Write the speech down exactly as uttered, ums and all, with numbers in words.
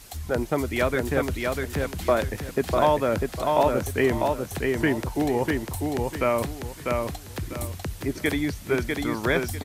than some of the other tips, some of the other tips, but it's but all the it's all, all the same, all the same, same cool, same cool. So so so it's gonna use the, the wrist.